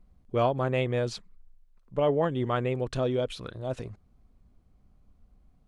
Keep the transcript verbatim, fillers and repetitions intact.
Well, my name is, but I warn you, my name will tell you absolutely nothing.